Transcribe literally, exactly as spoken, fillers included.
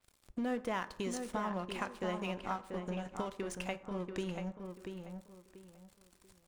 No doubt he is no far more calculating and artful than I thought he was capable of being.